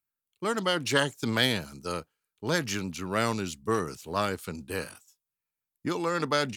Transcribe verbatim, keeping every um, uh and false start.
Learn about Jack the Man, the legends around his birth, life, and death. You'll learn about